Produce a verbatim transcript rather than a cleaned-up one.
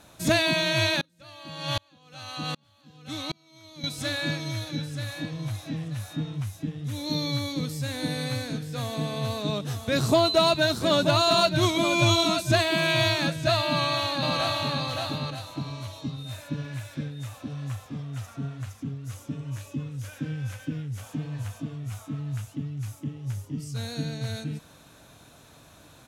c'est dans l'amour, où c'est, où c'est dans, بخدا بخدا دوست دارم